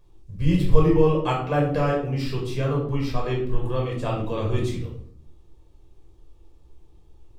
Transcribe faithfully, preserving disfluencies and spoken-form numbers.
Beach volleyball আটলান্টায় উনিশশো ছিয়ানব্বই সালে প্রোগ্রামে চালু করা হয়েছিল।